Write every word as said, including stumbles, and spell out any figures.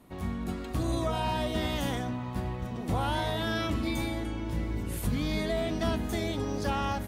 Who I am, why I'm here, feeling the things I